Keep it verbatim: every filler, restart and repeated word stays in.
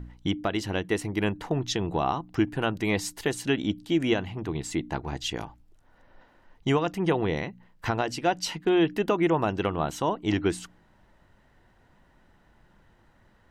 이빨이 자랄 때 생기는 통증과 불편함 등의 스트레스를 잊기 위한 행동일 수 있다고 하지요. 이와 같은 경우에 강아지가 책을 뜯어기로 만들어 놔서 읽을 수